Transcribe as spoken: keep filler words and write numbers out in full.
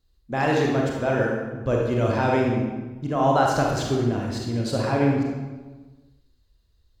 managing much better, but, you know, having, you know, all that stuff is scrutinized, you know, so having